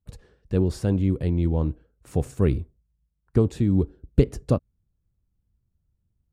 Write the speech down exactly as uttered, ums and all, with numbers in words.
they will send you a new one for free. Go to bit dot